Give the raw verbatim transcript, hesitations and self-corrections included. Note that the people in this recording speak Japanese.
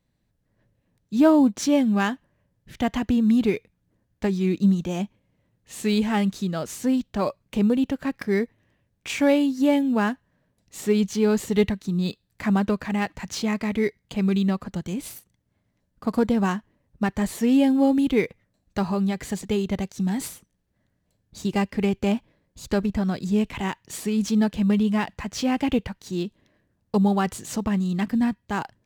又見は再び見るという意味で、炊飯器の水と煙と書く炊煙は炊事をするときにかまどから立ち上がる煙のことです。ここではまた炊煙を見ると翻訳させていただきます。日が暮れて人々の家から炊事の煙が立ち上がるとき、思わずそばにいなくなった